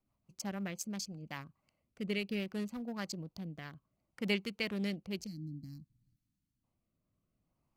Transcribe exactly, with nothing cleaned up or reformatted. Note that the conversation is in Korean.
이처럼 말씀하십니다. 그들의 계획은 성공하지 못한다. 그들 뜻대로는 되지 않는다.